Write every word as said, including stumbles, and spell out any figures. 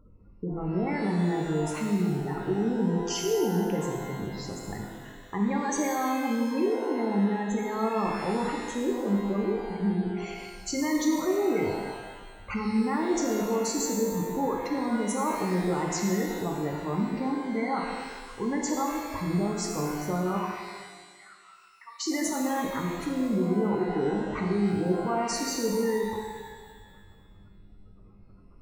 이번에 만나볼 상인입니다. 오늘은 추님께서 보내주셨어요. 안녕하세요, 선생님. 네, 안녕하세요. 어, 하트, 똥똥. 지난주 화요일 담낭 제거 수술을 받고 퇴원해서 오늘도 아침을 러브레터와 함께 하는데요. 오늘처럼 반가울 수가 없어요. 병실에서는 아픔이 몰려오고 다른 예과 수술을